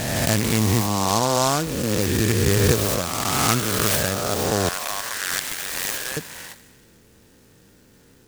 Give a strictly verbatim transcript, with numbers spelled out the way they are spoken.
and in his